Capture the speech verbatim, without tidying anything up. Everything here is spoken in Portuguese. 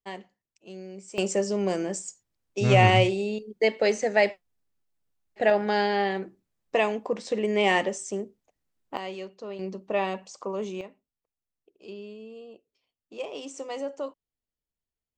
Em ciências humanas. E Uhum. aí depois você vai para uma para um curso linear assim. Aí eu tô indo para psicologia. E e é isso, mas eu tô